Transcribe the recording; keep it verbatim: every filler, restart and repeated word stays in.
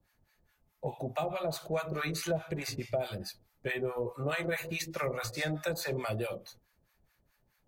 Ocupaba las cuatro islas principales, pero no hay registros recientes en Mayotte.